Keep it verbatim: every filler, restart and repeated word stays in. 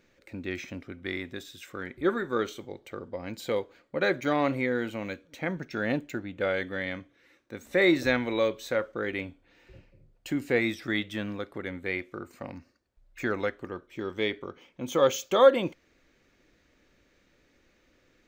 conditions would be. This is for an irreversible turbine. So what I've drawn here is on a temperature entropy diagram, the phase envelope separating two-phase region, liquid and vapor, from pure liquid or pure vapor. And so our starting